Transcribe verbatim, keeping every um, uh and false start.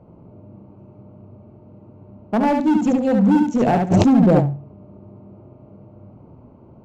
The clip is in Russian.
Помогите мне выйти отсюда!